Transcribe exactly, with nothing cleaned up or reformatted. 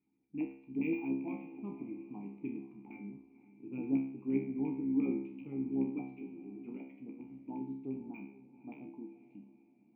Next day I parted company with my timid companion, as I left the great northern road to turn more westward in the direction of Osbaldistone Manor, my uncle's seat.